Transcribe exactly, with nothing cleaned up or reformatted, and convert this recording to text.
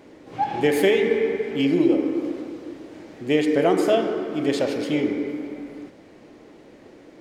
de fe y duda, de esperanza y desasosiego,